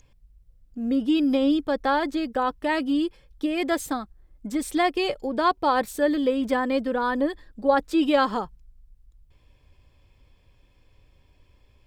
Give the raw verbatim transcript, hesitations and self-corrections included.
मिगी नेईं पता जे गाह्कै गी केह् दस्सां जिसलै के उ'दा पार्सल लेई जाने दुरान गोआची गेआ हा।